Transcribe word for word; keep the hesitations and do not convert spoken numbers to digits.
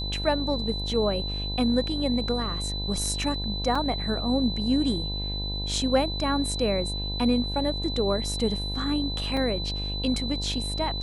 trembled with joy, and looking in the glass, was struck dumb at her own beauty. She went downstairs, and in front of the door stood a fine carriage, into which she stepped